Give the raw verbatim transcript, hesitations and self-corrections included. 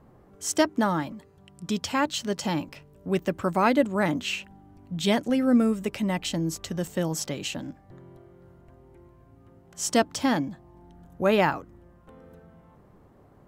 Step nine. Detach the tank. With the provided wrench, gently remove the connections to the fill station. Step ten. Weigh out.